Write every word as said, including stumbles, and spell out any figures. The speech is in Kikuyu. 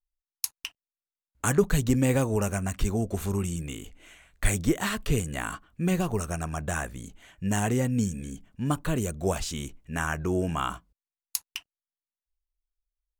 Andũ kaingĩ megagũraga na kĩgũkũ bũrũri-inĩ. Kaingĩ a Kenya megagũraga na mandathi, na arĩa nini makarĩa ngwacĩ na ndũma.